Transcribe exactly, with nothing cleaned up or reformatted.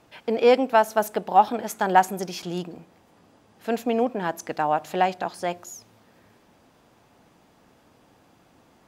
in irgendwas, was gebrochen ist, dann lassen sie dich liegen. Fünf Minuten hat es gedauert, vielleicht auch sechs.